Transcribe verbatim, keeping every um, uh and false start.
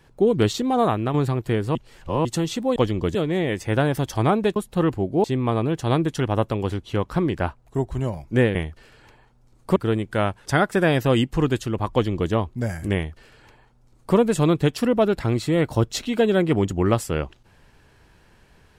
고 몇십만 원 안 남은 상태에서 어, 이천십오 년 꺼준 거죠. 전에 재단에서 전환대 포스터를 보고 십만 원을 전환대출 받았던 것을 기억합니다. 그렇군요. 네. 그, 그러니까 장학재단에서 이 퍼센트 대출로 바꿔준 거죠. 네. 네. 그런데 저는 대출을 받을 당시에 거치기간이라는 게 뭔지 몰랐어요.